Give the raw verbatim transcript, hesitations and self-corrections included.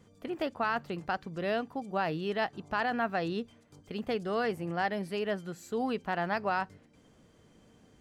trinta e quatro em Pato Branco, Guaíra e Paranavaí, trinta e dois em Laranjeiras do Sul e Paranaguá,